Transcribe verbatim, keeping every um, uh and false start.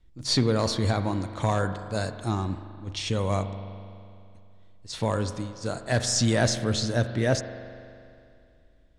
Let's see what else we have on the card that um, would show up as far as these uh, F C S versus F B S.